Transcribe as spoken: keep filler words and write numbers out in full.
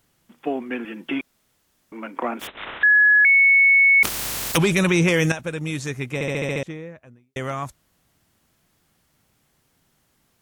four million government grants. Are we going to be hearing that bit of music again next year and the year after?